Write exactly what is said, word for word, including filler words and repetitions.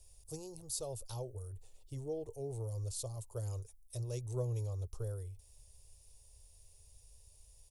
Flinging himself outward, he rolled over on the soft ground and lay groaning on the prairie.